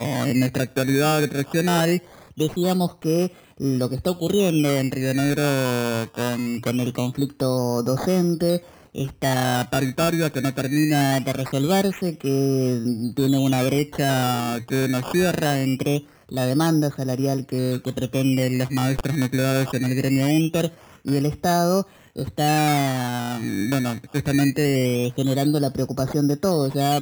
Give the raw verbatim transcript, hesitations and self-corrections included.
en nuestra actualidad regional, decíamos que lo que está ocurriendo en Río Negro con, con el conflicto docente, esta paritaria que no termina de resolverse, que tiene una brecha que nos cierra entre la demanda salarial que, que pretenden los maestros nucleares en el gremio UNTER y el Estado, está, bueno, justamente generando la preocupación de todos. Ya